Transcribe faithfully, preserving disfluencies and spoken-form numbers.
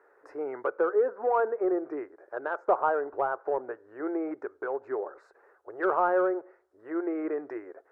team, but there is one in Indeed, and that's the hiring platform that you need to build yours. When you're hiring, you need Indeed.